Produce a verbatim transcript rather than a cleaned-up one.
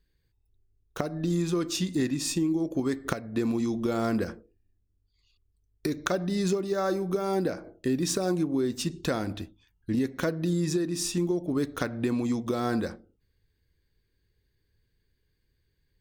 Kaddiyizo ki erisinga okuba ekkadde mu Uganda? Ekkaddiyizo lya Uganda erisangibwa e Kittante ly'ekkaddiyizo erisinga okuba ekkadde mu Uganda.